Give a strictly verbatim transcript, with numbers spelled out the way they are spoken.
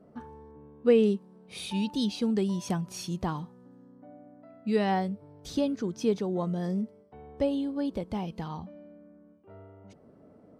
为徐弟兄的意向祈祷，愿天主借着我们卑微的代祷，